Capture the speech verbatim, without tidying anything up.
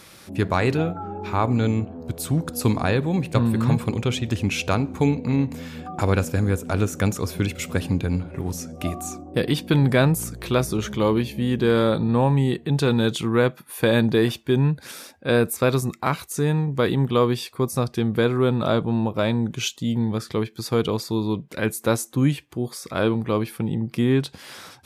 Wir beide haben einen Bezug zum Album. Ich glaube, mhm. wir kommen von unterschiedlichen Standpunkten, aber das werden wir jetzt alles ganz ausführlich besprechen, denn los geht's. Ja, ich bin ganz klassisch, glaube ich, wie der Normie-Internet-Rap-Fan, der ich bin, äh, zwanzig achtzehn bei ihm, glaube ich, kurz nach dem Veteran-Album reingestiegen, was, glaube ich, bis heute auch so, so als das Durchbruchsalbum, glaube ich, von ihm gilt.